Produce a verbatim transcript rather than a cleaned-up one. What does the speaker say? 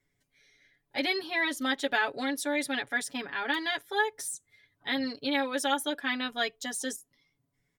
I didn't hear as much about Warren Stories when it first came out on Netflix. And, you know, it was also kind of like just as